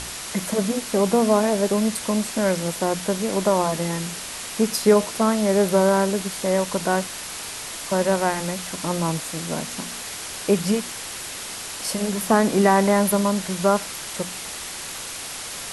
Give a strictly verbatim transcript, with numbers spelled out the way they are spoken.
E tabii ki o da var. Evet, onu hiç konuşmuyoruz mesela. Tabii o da var yani. Hiç yoktan yere zararlı bir şeye o kadar para vermek çok anlamsız zaten. Eci, şimdi sen ilerleyen zamanda zaaf çok